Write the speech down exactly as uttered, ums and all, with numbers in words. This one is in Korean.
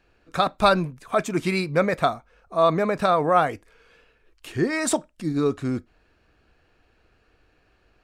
가판 활주로 길이 몇 메타, 어, 몇 메타 right. 계속 그, 그